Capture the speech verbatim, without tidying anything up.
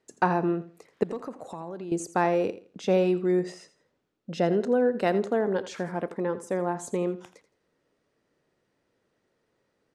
um, the Book of Qualities by J. Ruth Gendler, Gendler, I'm not sure how to pronounce their last name.